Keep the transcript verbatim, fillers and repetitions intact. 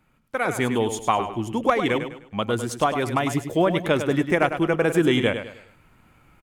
trazendo aos palcos do Guairão uma das histórias mais icônicas da literatura brasileira.